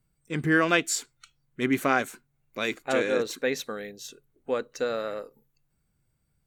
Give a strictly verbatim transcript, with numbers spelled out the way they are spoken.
Imperial Knights, maybe five. Like I don't uh, know, Space Marines. What? Uh...